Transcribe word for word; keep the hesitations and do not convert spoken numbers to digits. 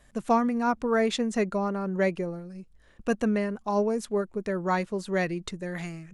The farming operations had gone on regularly, but the men always worked with their rifles ready to their hand.